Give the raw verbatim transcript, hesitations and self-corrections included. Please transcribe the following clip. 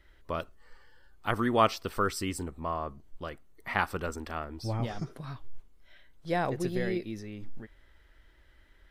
But I've rewatched the first season of Mob like half a dozen times. Wow. Yeah. Wow. Yeah, it's we... a very easy. Re-